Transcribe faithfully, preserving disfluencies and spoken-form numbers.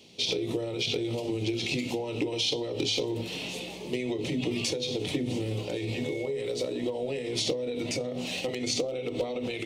Stay grounded, stay humble, and just keep going, doing show after show. Mean with people, you touching the people, and hey, you can win. That's how you gonna win. Start at the top. I mean, start at the bottom and